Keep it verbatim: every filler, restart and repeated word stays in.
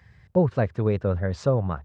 Both like to wait on her so much.